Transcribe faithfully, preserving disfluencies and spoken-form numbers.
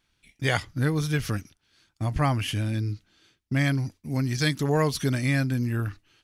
Yeah, it was different. I'll promise you. And man, when you think the world's going to end and you're